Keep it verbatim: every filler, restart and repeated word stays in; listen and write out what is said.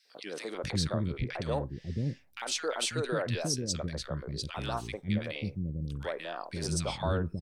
you know, think of a Pixar movie. I don't, I don't, I'm sure, I'm sure there are lessons of Pixar movies. I'm not thinking of any right now because it's a hard